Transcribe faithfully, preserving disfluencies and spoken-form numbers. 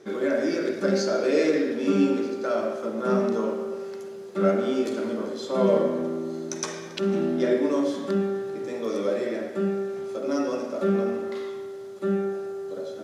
Ahí está Isabel, Miguel, está Fernando Ramírez, también profesor, y algunos que tengo de Varela. Fernando, ¿dónde está Fernando?